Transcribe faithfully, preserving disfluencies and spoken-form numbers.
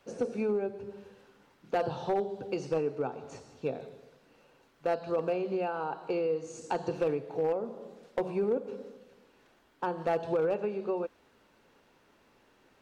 rest of Europe that hope is very bright here, that Romania is at the very core of Europe, and that wherever you go